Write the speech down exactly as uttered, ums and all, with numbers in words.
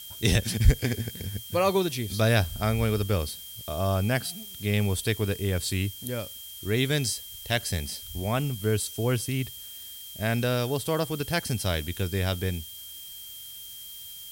Yeah. But I'll go with the Chiefs. But yeah, I'm going with the Bills. Uh, next game, we'll stick with the A F C. Yeah. Ravens, Texans. One versus four seed. And uh, we'll start off with the Texans side because they have been